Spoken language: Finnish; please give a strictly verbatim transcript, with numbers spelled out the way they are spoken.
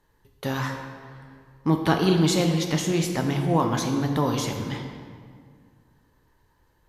Mutta ilmiselvistä syistä me huomasimme toisemme.